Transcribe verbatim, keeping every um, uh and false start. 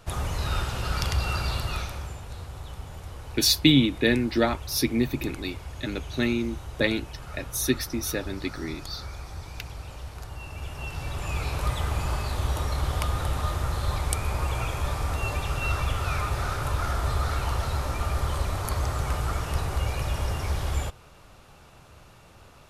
The speed then dropped significantly and the plane banked at sixty-seven degrees.